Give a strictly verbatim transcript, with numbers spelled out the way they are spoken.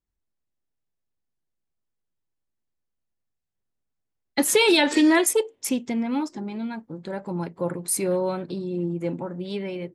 Sí, y al final sí, sí tenemos también una cultura como de corrupción y de mordida y de